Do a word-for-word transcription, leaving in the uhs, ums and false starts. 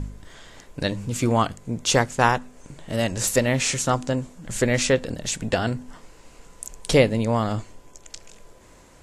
And then if you want, you check that, and then just finish or something, or finish it, and then it should be done. Okay, then you wanna